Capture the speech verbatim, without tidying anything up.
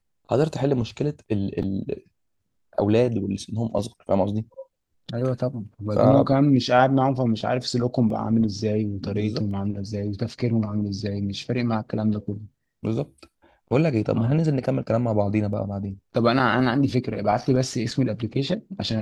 قدرت احل مشكله ال... ال- الاولاد واللي سنهم اصغر، فاهم قصدي؟ ايوه طبعا، وبعدين هو كمان مش قاعد معاهم، فمش عارف سلوكهم بقى عامل ازاي، فبالظبط. وطريقتهم عامله ازاي، وتفكيرهم عامل ازاي، مش فارق مع الكلام ده كله. بالظبط. بقول لك ايه، طب ما اه. هننزل نكمل كلام مع بعضينا بقى بعدين. طب انا انا عندي فكره، ابعت لي بس اسم الابلكيشن عشان